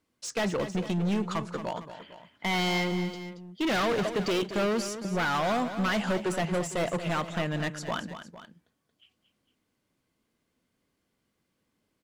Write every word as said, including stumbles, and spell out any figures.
schedule. It's making you comfortable. And, you know, if the date goes well, my hope is that he'll say, okay, I'll plan the next one.